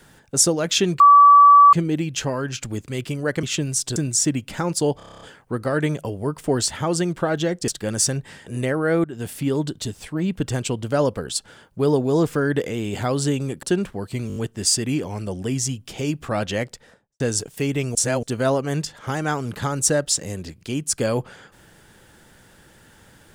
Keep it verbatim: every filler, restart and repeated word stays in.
A selection committee charged with making recommendations to City Council regarding a workforce housing project in Gunnison narrowed the field to three potential developers. Willa Williford, a housing consultant working with the city on the Lazy K project, says Fading South Development, High Mountain Concepts, and Gates Go